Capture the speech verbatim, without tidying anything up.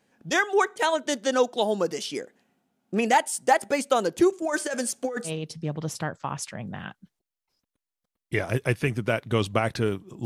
They're more talented than Oklahoma this year. I mean, that's that's based on the two forty-seven Sports. A, to be able to start fostering that. Yeah, I, I think that that goes back to